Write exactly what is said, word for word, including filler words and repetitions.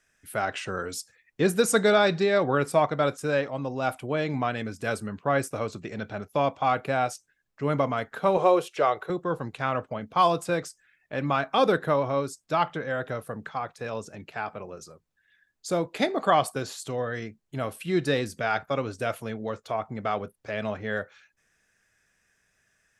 manufacturers. Is this a good idea? We're going to talk about it today on The Left Wing. My name is Desmond Price, the host of the Independent Thought Podcast, joined by my co-host, John Cooper from Counterpoint Politics, and my other co-host, Doctor Erica from Cocktails and Capitalism. So came across this story, you know, a few days back, thought it was definitely worth talking about with the panel here.